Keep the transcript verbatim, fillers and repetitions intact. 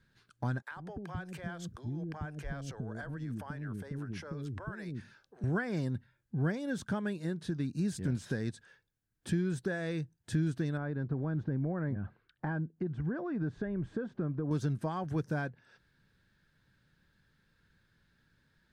On Apple Podcasts, Google Podcasts, or wherever you find your favorite shows. Bernie, rain. Rain is coming into the eastern yes. states Tuesday, Tuesday night into Wednesday morning. Yeah. And it's really the same system that was involved with that